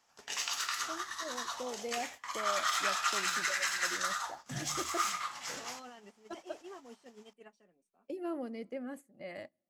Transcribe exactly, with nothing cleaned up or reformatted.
その人と出会ってやっとり気がになりました。そうなんですね。じゃあ、え、今も一緒に寝てらっしゃるんですか？今も寝てますね。